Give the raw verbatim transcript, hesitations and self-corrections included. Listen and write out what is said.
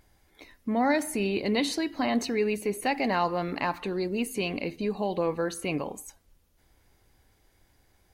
Morrissey initially planned to release a second album after releasing a few holdover singles.